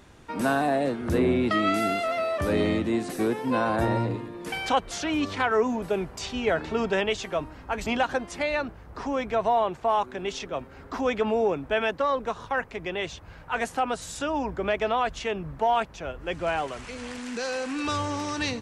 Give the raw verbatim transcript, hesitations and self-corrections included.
Night, ladies, ladies, good night. Tá trí carúd an tír clúda in Ishigam, agus ní lachan téan cúig a bháin fác in Ishigam, cúig a mún, be me dul go chorca gan ish, agus tá ma súl go me gan áit sin báite le Gaelan. In the morning.